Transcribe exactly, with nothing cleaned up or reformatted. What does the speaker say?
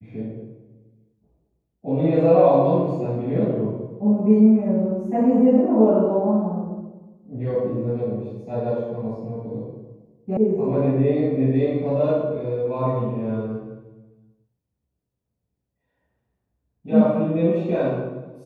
Onun yazarı almanmış, sen biliyor musun? Onu bilmiyordum. Sen izledin mi bu arada onu anlamadım. Yok, izlemedim işte. Sadece açıklamasını okudum. Ya Ama izledim. dediğin dediğin kadar e, var gibi yani. Ya film demişken